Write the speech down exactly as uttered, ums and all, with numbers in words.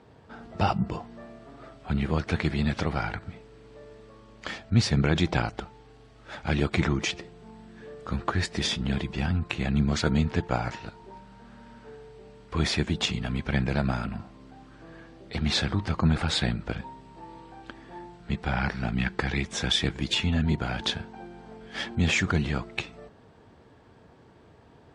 Babbo, ogni volta che viene a trovarmi, mi sembra agitato, ha gli occhi lucidi, con questi signori bianchi animosamente parla. Poi si avvicina, mi prende la mano e mi saluta come fa sempre. Mi parla, mi accarezza, si avvicina e mi bacia, mi asciuga gli occhi.